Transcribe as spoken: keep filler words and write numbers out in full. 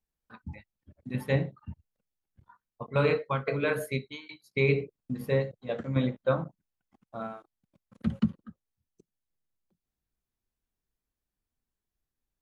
जैसे आप लोग एक पर्टिकुलर सिटी स्टेट, जैसे यहाँ पे मैं लिखता हूँ